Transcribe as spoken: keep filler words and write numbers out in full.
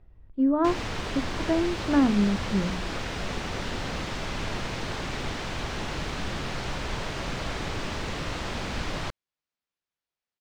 You are a strange man, monsieur.